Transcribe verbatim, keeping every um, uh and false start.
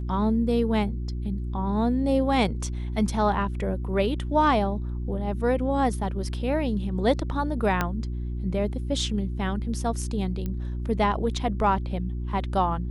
On they went, and on they went, until after a great while, whatever it was that was carrying him lit upon the ground, and there the fisherman found himself standing, for that which had brought him had gone.